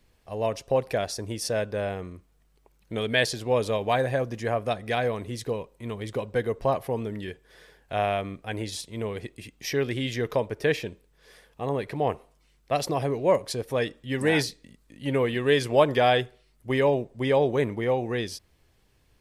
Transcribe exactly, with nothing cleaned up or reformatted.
a large podcast, and he said, um, you know, the message was, oh, why the hell did you have that guy on? He's got, you know, he's got a bigger platform than you. Um, and he's, you know, he, surely he's your competition. And I'm like, come on, that's not how it works. If like you raise, yeah. you know, you raise one guy, we all, we all win, we all raise.